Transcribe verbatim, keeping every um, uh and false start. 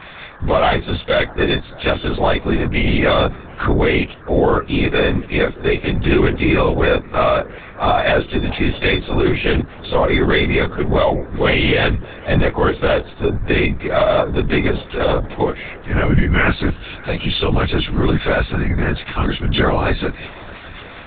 but I suspect that it's just as likely to be uh, Kuwait, or even if they can do a deal with, uh, uh, as to the two-state solution, Saudi Arabia could well weigh in, and of course that's the big, uh, the biggest uh, push. Yeah, that would be massive. Thank you so much. That's really fascinating. That's Congressman Gerald Heiseth.